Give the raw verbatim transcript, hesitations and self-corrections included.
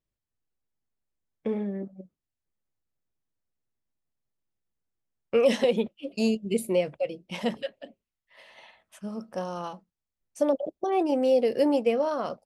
うん。いいんですね、やっぱり。そうか。その前に見える海では